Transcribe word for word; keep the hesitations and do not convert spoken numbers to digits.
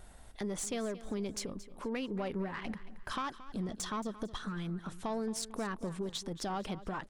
And the sailor pointed to a great white rag, caught in the top of the pine, a fallen scrap of which the dog had brought